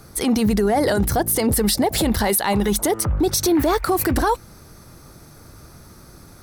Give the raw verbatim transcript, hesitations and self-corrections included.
Individuell und trotzdem zum Schnäppchenpreis einrichtet? Mit den Werkhof Gebrauch